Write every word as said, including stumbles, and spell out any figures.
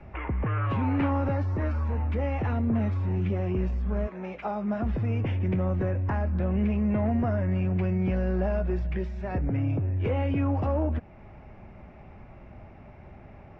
You know that since the day I met you, yeah, you swept me off my feet. You know that I don't need no money when your love is beside me. Yeah, you open